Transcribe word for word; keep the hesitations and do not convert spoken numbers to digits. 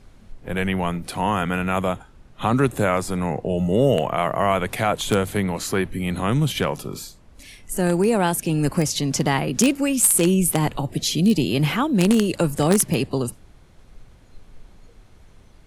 at any one time, and another one hundred thousand or, or more are, are either couch surfing or sleeping in homeless shelters. So we are asking the question today, did we seize that opportunity, and how many of those people have